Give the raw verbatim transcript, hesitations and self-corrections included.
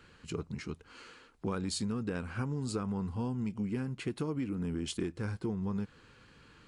ایجاد میشد. با علی سینا در همون زمانها میگویند کتابی رو نوشته تحت عنوان